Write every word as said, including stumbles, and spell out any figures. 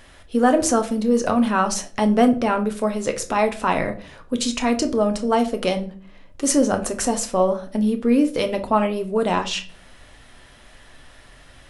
He let himself into his own house and bent down before his expired fire, which he tried to blow into life again. This was unsuccessful, and he breathed in a quantity of wood ash.